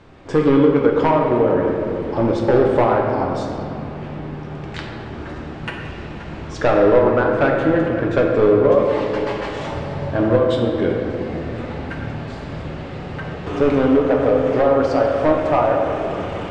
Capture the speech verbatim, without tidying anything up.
Taking a look at the cargo area on this old five Odyssey. It's got a rubber mat back here to protect the rug, and rugs look good. Taking a look at the driver's side front tire.